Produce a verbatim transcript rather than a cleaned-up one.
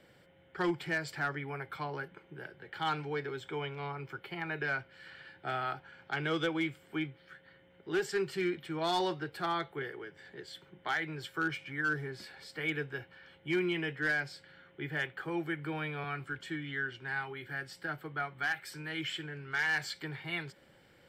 protest, however you want to call it, the, the convoy that was going on for Canada. Uh, I know that we've we've listened to, to all of the talk with, with his Biden's first year, his State of the Union address. We've had COVID going on for two years now. We've had stuff about vaccination and mask and hand